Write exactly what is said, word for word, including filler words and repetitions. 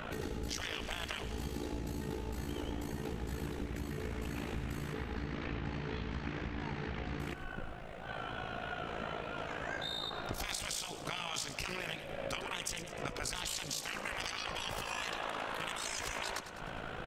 Fast assault cars and killing, dominating the possessions.